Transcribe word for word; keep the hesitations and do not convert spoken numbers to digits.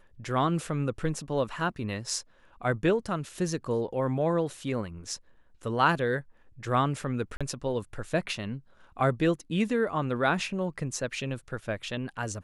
drawn from the principle of happiness, are built on physical or moral feelings. The latter, drawn from the principle of perfection, are built either on the rational conception of perfection as a